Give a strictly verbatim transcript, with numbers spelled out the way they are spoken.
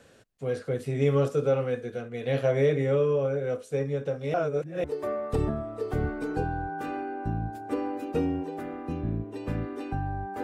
Pues coincidimos totalmente también, ¿eh, Javier? Yo eh, abstemio también.